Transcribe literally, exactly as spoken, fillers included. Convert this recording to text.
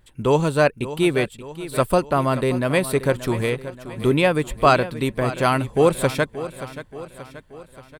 ਦੋ ਹਜ਼ਾਰ ਇੱਕੀ ਵਿੱਚ ਸਫ਼ਲਤਾਵਾਂ ਦੇ ਨਵੇਂ ਸਿਖਰ ਛੂਹੇ, ਦੁਨੀਆ ਵਿੱਚ ਭਾਰਤ ਦੀ ਪਹਿਚਾਣ ਹੋਰ ਸਸ਼ੱਕਤ